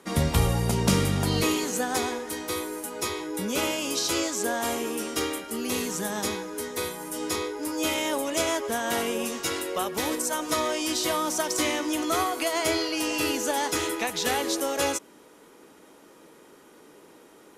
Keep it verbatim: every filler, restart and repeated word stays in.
Лиза, не исчезай, Лиза, не улетай, побудь со мной еще совсем немного, Лиза, как жаль, что раз...